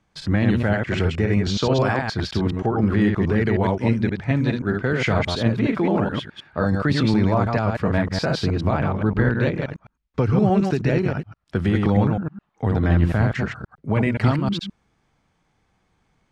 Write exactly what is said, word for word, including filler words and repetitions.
Manufacturers are getting sole access to important vehicle data, while independent repair shops and vehicle owners are increasingly locked out from accessing its vital repair data. But who owns the data? The vehicle owner or the manufacturer? When it comes